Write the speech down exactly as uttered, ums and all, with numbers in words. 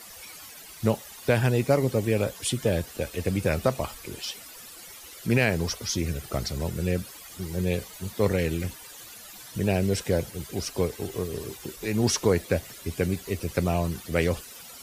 No, tämähän ei tarkoita vielä sitä, että, että mitään tapahtuisi. Minä en usko siihen, että kansa menee, menee toreille. Minä en myöskään usko, en usko että, että, että tämä, on, tämä johtaa